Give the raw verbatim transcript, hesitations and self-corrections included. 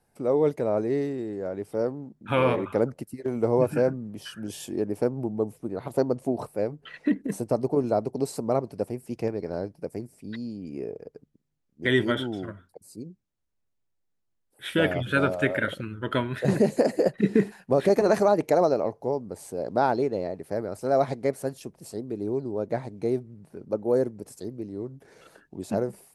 في الاول كان عليه يعني فاهم يعني اه. كلام كتير اللي هو فاهم مش مش يعني فاهم منف- يعني حرفيا منفوخ فاهم. بس انتوا عندكم اللي عندكم نص الملعب انتوا دافعين فيه كام يا جدعان؟ انتوا دافعين فيه غالي فشخ بصراحة. مئتين وخمسين. مش ف فاكر، مش ف عايز افتكر عشان رقم. ما هو كده كده داخل واحد يتكلم عن الارقام بس ما علينا يعني فاهم. اصل انا واحد جايب سانشو ب تسعين مليون وواحد جايب ماجواير ب تسعين مليون ومش عارف